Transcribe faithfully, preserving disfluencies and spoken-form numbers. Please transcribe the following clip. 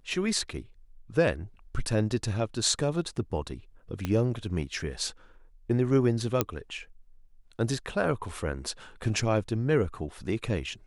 Shuisky then pretended to have discovered the body of young Demetrius in the ruins of Uglitch, and his clerical friends contrived a miracle for the occasion.